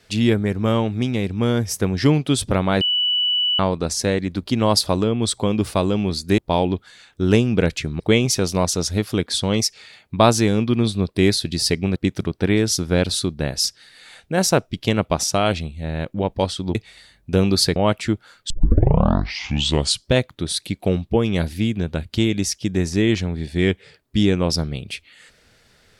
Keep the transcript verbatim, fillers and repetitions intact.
Dia, meu irmão, minha irmã, estamos juntos para mais um da série do que nós falamos quando falamos de Paulo. Lembra-te, sequência as nossas reflexões baseando-nos no texto de dois capítulo três, verso dez. Nessa pequena passagem, é, o apóstolo dando Timóteo os aspectos que compõem a vida daqueles que desejam viver piedosamente.